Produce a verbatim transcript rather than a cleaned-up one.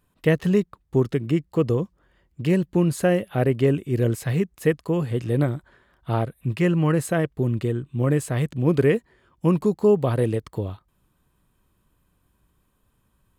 Catholic Portuguese ᱠᱚᱫᱚ ᱜᱮᱞᱯᱩᱱᱥᱟᱭ ᱟᱨᱮᱜᱮᱞ ᱤᱨᱟᱹᱞ ᱥᱟᱹᱦᱤᱛ ᱥᱮᱫ ᱠᱚ ᱦᱮᱡ ᱞᱮᱱᱟ ᱟᱨ ᱜᱮᱞᱢᱚᱲᱮᱥᱟᱭ ᱯᱩᱱᱜᱮᱞ ᱢᱚᱲᱮ ᱥᱟᱹᱦᱤᱛ ᱢᱩᱫᱽᱨᱮ ᱩᱱᱠᱩ ᱠᱚ ᱵᱟᱦᱨᱮ ᱞᱮᱫ ᱠᱚᱣᱟ ᱾